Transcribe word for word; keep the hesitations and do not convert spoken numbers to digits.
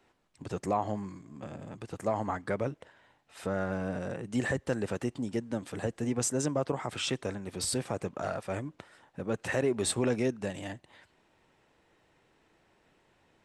بتطلعهم آه، بتطلعهم على الجبل. فدي الحتة اللي فاتتني جدا في الحتة دي، بس لازم بقى تروحها في الشتاء، لان في الصيف هتبقى فاهم، هتبقى تتحرق بسهولة جدا يعني.